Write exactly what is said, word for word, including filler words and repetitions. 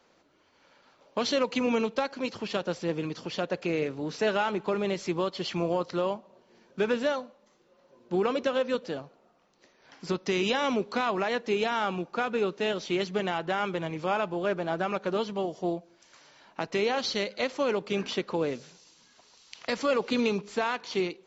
או שאלוקים הוא מנותק מתחושת הסבל, מתחושת הכאב, הוא עושה רע מכל מיני סיבות ששמורות לו, ובזהו, והוא לא מתערב יותר. זו תהייה עמוקה, אולי התהייה העמוקה ביותר שיש בין האדם, בין הנברא לבורא, בין האדם לקדוש ברוך הוא, התהייה שאיפה אלוקים כשכואב? איפה אלוקים נמצא כש...